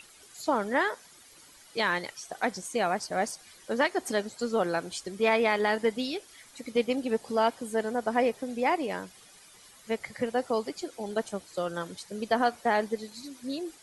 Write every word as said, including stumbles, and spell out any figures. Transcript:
Sonra yani işte acısı yavaş yavaş, özellikle tragüste zorlanmıştım. Diğer yerlerde değil. Çünkü dediğim gibi kulağı kızlarına daha yakın bir yer ya. Ve kıkırdak olduğu için onda çok zorlanmıştım. Bir daha deldirici miyim